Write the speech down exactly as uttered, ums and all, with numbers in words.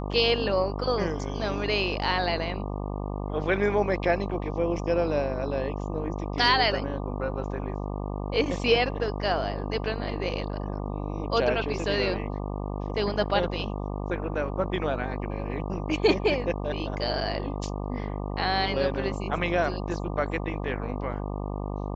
Qué loco. No, hombre, Alarán. O fue el mismo mecánico que fue a buscar a la, a la ex, ¿no viste? Que iba también a comprar pasteles. Es cierto, cabal. De pronto es de él. Muchacho, otro episodio. Segunda parte. Segunda, continuará, creo. Sí, cabal. Ay, bueno, no, pero sí. Amiga, sí, disculpa que te interrumpa.